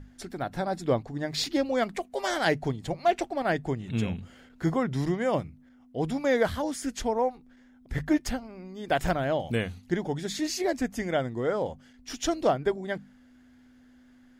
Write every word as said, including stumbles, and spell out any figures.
쓸 때 나타나지도 않고 그냥 시계 모양 조그만한 아이콘이 정말 조그만한 아이콘이 있죠. 음. 그걸 누르면 어둠의 하우스처럼 댓글창이 나타나요. 네. 그리고 거기서 실시간 채팅을 하는 거예요. 추천도 안 되고 그냥